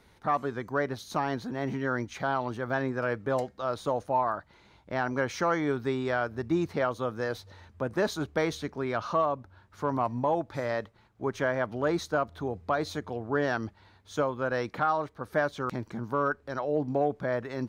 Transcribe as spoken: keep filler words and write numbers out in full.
probably the greatest science and engineering challenge of any that I've built uh, so far. And I'm going to show you the, uh, the details of this, but this is basically a hub from a moped which I have laced up to a bicycle rim so that a college professor can convert an old moped into